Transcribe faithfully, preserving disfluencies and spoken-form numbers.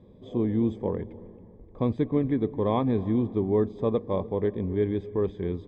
so use for it. Consequently, the Quran has used the word sadaqah for it in various verses,